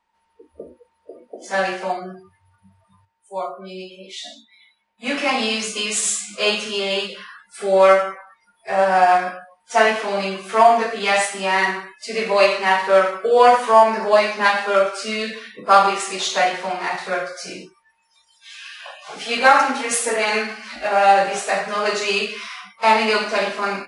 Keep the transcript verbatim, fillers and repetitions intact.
telephone for communication. You can use this A T A for uh, telephoning from the P S T N to the VoIP network, or from the VoIP network to the public switch telephone network too. If you got interested in uh, this technology, analog telephone